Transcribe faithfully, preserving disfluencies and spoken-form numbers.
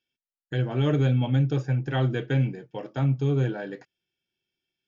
El valor del momento central depende, por tanto, de la elección.